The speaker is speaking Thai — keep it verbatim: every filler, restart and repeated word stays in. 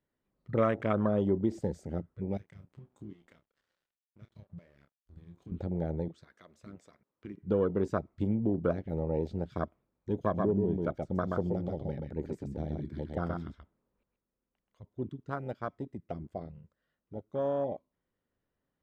รายการ Mind Your Business นะครับเป็นรายการพูดคุยกับนักออกแบบหรือคนทำงานในอุตสาหกรรมสร้างสรรค์ผลิตโดยบริษัท Pink Blue Black and Orange นะครับด้วยความร่วมมือกับสมาคมนักออกแบบลิขสิทธิ์ไทยหรือไทยก้าครับขอบคุณทุกท่านนะครับที่ติดตามฟังแล้วก็